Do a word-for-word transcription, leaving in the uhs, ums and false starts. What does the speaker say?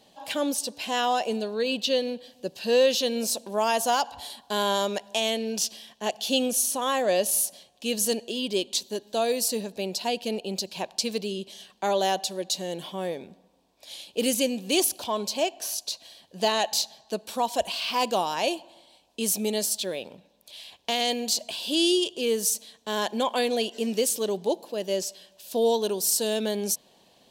comes to power in the region, the Persians rise up, um, and uh, King Cyrus gives an edict that those who have been taken into captivity are allowed to return home. It is in this context that the prophet Haggai is ministering. And he is uh, not only in this little book where there's four little sermons